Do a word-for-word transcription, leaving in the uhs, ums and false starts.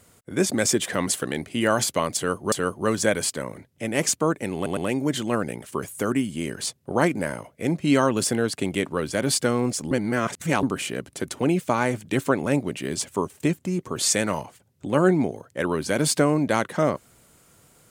This message comes from N P R sponsor Rosetta Stone, an expert in language learning for thirty years. Right now, N P R listeners can get Rosetta Stone's membership to twenty-five different languages for fifty percent off. Learn more at rosetta stone dot com.